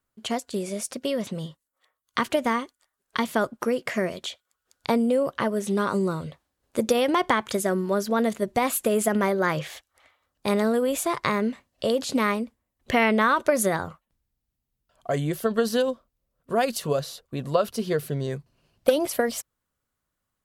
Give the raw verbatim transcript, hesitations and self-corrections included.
trust Jesus to be with me. After that, I felt great courage and knew I was not alone. The day of my baptism was one of the best days of my life. Ana Luisa M., age nine, Paraná, Brazil. Are you from Brazil? Write to us. We'd love to hear from you. Thanks for